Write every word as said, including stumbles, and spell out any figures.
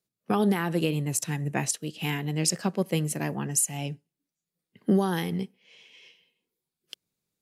we're all navigating this time the best we can. And there's a couple things that I want to say. One,